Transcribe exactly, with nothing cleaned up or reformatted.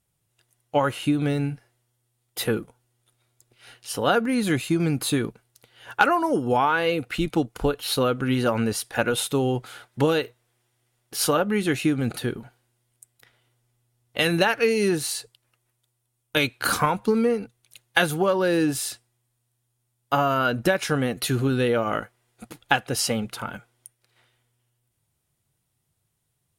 are human too. Celebrities are human too. I don't know why people put celebrities on this pedestal, but celebrities are human too. And that is a compliment as well as a detriment to who they are at the same time.